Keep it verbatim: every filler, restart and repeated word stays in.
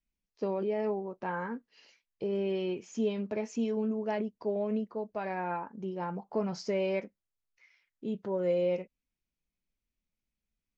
historia de Bogotá. Eh, siempre ha sido un lugar icónico para, digamos, conocer y poder